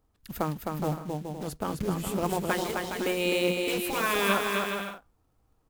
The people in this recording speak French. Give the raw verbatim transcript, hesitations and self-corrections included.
Enfin, enfin, bon, bon, bon, c'est pas un peu, je suis vraiment fragile. Mais des fois,